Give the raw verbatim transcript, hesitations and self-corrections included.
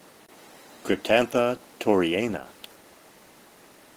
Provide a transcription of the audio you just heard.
Cryptantha torreyana.